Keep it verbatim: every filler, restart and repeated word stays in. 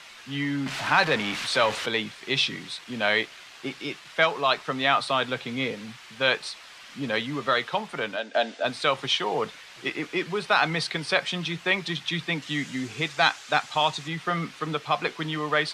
you had any self-belief issues. You know, it, it felt like from the outside looking in that, you know, you were very confident and, and, and self-assured. It, it, it was that a misconception, do you think? Do, do you think you, you hid that, that part of you from, from the public when you were racing?